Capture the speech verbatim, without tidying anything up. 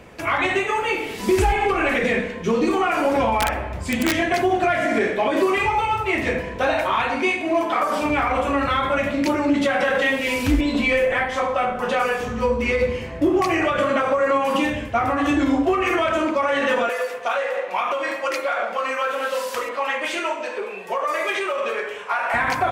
আগে থেকে উনি ডিজাইন করে রেখেছেন, যদি ওনার মনে হয় সিচুয়েশনটা খুব ক্রাইসিসের তবে তো উনি মতামত নিয়েছেন। তাহলে আজকে কোনো কারোর সঙ্গে আলোচনা না করে কি করে উনি চাচাচ্ছেন যে ইমিডিয়েট এক সপ্তাহ প্রচারের সুযোগ দিয়ে উপনির্বাচনটা করে নেওয়া উচিত? তার মানে যদি উপনির্বাচন করা যেতে পারে তাহলে মাধ্যমিক পরীক্ষা উপনির্বাচনে তো পরীক্ষা অনেক বেশি লোক দেবে, ভোট অনেক বেশি লোক দেবে। আর একটা